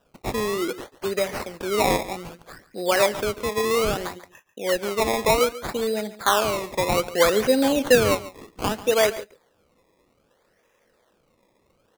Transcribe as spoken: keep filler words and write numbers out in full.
to do this and do that, and what is it to do, and like, what are you gonna go to in college, or like, what is your major? I feel like